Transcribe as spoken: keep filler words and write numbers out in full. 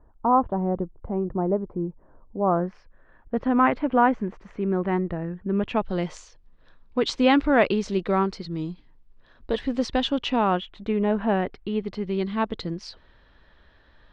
after I had obtained my liberty, was, that I might have license to see Mildendo, the metropolis, which the emperor easily granted me, but with the special charge to do no hurt either to the inhabitants